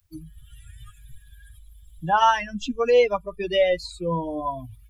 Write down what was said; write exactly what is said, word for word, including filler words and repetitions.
Dai, non ci voleva proprio adesso.